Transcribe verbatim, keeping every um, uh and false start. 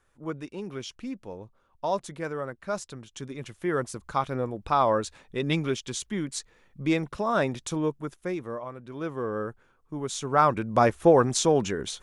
With the English people, altogether unaccustomed to the interference of continental powers in English disputes, be inclined to look with favor on a deliverer who was surrounded by foreign soldiers?